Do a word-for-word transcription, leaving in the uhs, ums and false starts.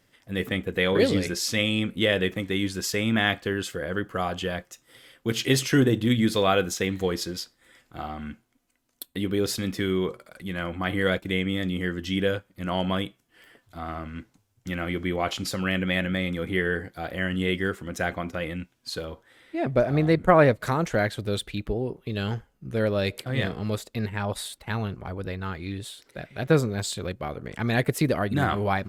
And they think that they always really? use the same. Yeah, they think they use the same actors for every project, which is true. They do use a lot of the same voices. Um, you'll be listening to, you know, My Hero Academia, and you hear Vegeta in All Might. Um, you know, you'll be watching some random anime, and you'll hear uh, Eren Yeager from Attack on Titan. So yeah, but I mean, um, they probably have contracts with those people. You know, they're like, oh, yeah. you know, almost in-house talent. Why would they not use that? That doesn't necessarily bother me. I mean, I could see the argument no. of why